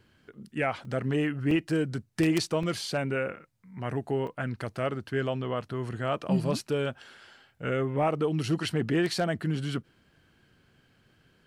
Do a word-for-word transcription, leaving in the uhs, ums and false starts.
Ja, daarmee weten de tegenstanders, zijn de Marokko en Qatar, de twee landen waar het over gaat, alvast uh, uh, waar de onderzoekers mee bezig zijn en kunnen ze dus op